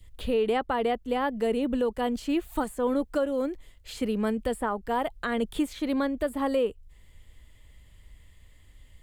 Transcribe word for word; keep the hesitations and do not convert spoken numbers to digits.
खेड्यापाड्यातल्या गरीब लोकांची फसवणूक करून श्रीमंत सावकार आणखीच श्रीमंत झाले.